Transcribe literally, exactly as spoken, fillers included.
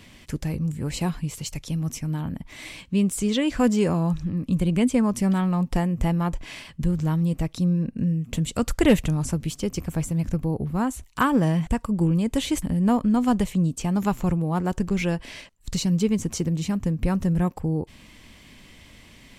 Tutaj mówiło się, ach, jesteś taki emocjonalny. Więc jeżeli chodzi o inteligencję emocjonalną, ten temat był dla mnie takim czymś odkrywczym osobiście. Ciekawa jestem, jak to było u Was, ale tak ogólnie też jest no, nowa definicja, nowa formuła, dlatego że w tysiąc dziewięćset siedemdziesiątym piątym roku